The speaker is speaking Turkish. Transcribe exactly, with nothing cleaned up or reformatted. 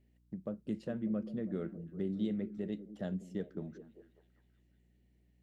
Bak geçen bir makine gördüm. Belli yemekleri kendisi yapıyormuş.